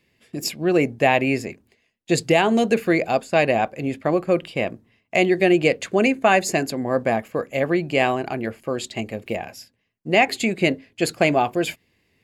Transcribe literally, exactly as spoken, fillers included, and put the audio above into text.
It's really that easy. Just download the free Upside app and use promo code Kim, and you're going to get twenty-five cents or more back for every gallon on your first tank of gas. Next, you can just claim offers